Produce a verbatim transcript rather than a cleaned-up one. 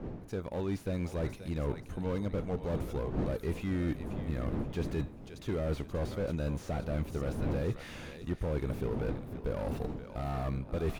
all these things like, you know, promoting a bit more blood flow. Like if you, you know, just did two hours of CrossFit and then sat down for the rest of the day, you're probably going to feel a bit, a bit awful. Um, but if